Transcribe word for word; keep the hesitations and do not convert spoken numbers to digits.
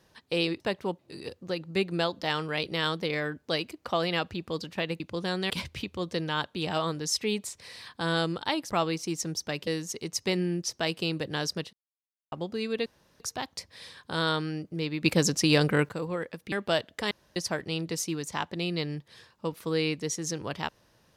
a spectacle, like, big meltdown right now. They're, like, calling out people to try to get people down there, get people to not be out on the streets. Um, I probably see some spikes. It's been spiking, but not as much as I probably would expect. Um, maybe because it's a younger cohort of people, but kind of disheartening to see what's happening, and hopefully this isn't what happens